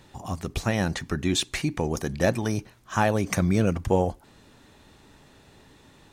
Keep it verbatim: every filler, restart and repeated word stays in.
of the plan to produce people with a deadly, highly communicable